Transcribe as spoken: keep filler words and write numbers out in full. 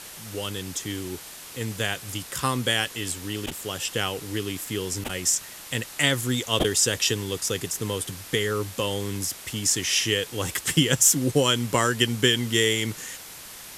one and two, in that the combat is really fleshed out, really feels nice, and every other section looks like it's the most bare bones piece of shit, like P S one bargain bin game.